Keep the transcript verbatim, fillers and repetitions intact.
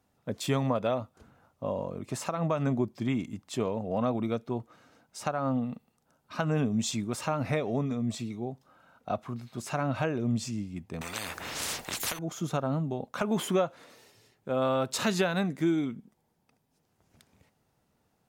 지역마다 어, 이렇게 사랑받는 곳들이 있죠. 워낙 우리가 또 사랑하는 음식이고 사랑해온 음식이고 앞으로도 또 사랑할 음식이기 때문에 칼국수 사랑은 뭐 칼국수가 어, 차지하는 그